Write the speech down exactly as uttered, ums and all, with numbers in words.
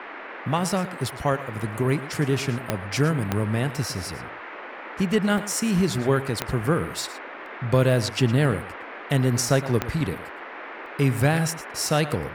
Mazak is part of the great tradition of German Romanticism. He did not see his work as perverse, but as generic and encyclopedic, a vast cycle